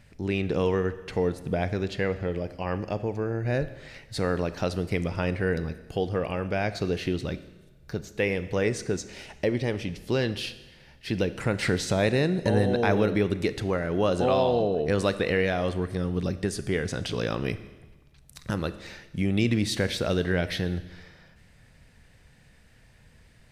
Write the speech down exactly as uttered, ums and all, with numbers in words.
leaned over towards the back of the chair with her like arm up over her head. So her like husband came behind her and like pulled her arm back so that she was like could stay in place, because every time she'd flinch, she'd like crunch her side in, and oh. then I wouldn't be able to get to where I was at oh. all. It was like the area I was working on would like disappear essentially on me. I'm like, you need to be stretched the other direction.